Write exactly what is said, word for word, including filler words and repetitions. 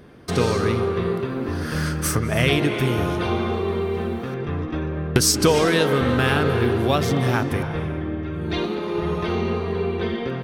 Story from A to B. The story of a man who wasn't happy.